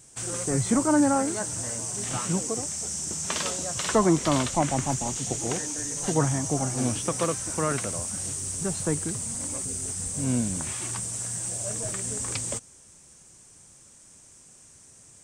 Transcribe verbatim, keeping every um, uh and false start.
後ろから狙う？後ろから？近くに来たのパンパンパンパン。ここ？ここら辺、ここら辺。下から来られたら。じゃあ下行く？うん。